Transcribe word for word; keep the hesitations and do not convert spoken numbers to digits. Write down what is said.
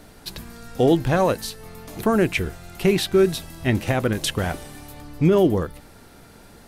old pallets, furniture, case goods, and cabinet scrap, millwork,